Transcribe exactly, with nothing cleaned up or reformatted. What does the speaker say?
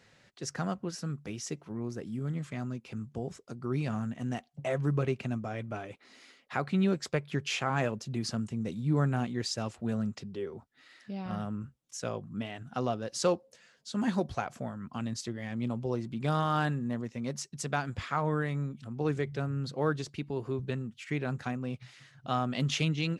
Just come up with some basic rules that you and your family can both agree on and that everybody can abide by. How can you expect your child to do something that you are not yourself willing to do? Yeah. Um, so man, I love it. So, so my whole platform on Instagram, you know, Bullies Be Gone and everything, it's, it's about empowering, you know, bully victims or just people who've been treated unkindly, um, and changing